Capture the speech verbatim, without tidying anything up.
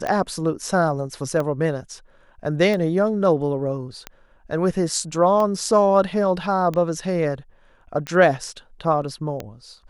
absolute silence for several minutes, and then a young noble arose, and with his drawn sword held high above his head, addressed Todus Mors.